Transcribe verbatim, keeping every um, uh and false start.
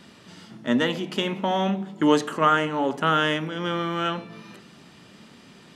And then he came home, he was crying all the time.